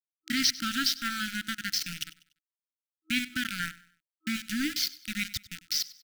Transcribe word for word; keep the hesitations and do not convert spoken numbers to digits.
Tres coses fan la dona graciosa: ben parlar, ben ulls i ben pocs.